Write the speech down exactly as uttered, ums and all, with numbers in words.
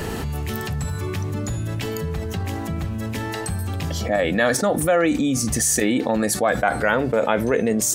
Okay, now it's not very easy to see on this white background, but I've written in